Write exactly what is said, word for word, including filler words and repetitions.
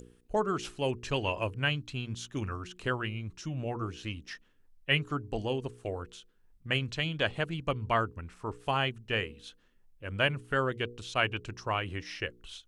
Porter's flotilla of nineteen schooners carrying two mortars each, anchored below the forts, maintained a heavy bombardment for five days, and then Farragut decided to try his ships.